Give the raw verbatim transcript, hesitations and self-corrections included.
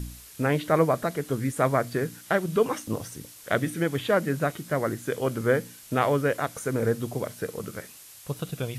na instalovať takéto vysávače aj v domácnosti, aby sme všade zachytávali C O dva, naozaj ak chceme redukovať C O dva. V podstate ten